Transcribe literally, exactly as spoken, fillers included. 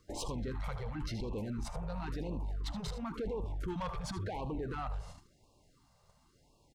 선제 타격을 지저대는 상당아지는 청성맞게도 돔 앞에서 까불려다